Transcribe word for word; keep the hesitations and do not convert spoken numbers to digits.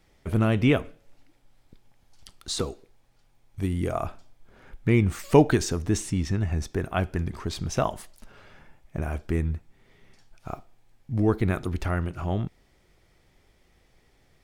have an idea. So the uh, main focus of this season has been, I've been the Christmas elf, and I've been uh, working at the retirement home.